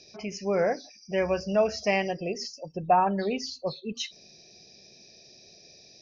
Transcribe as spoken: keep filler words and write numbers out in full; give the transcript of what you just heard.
his work, there was no standard list of the boundaries of each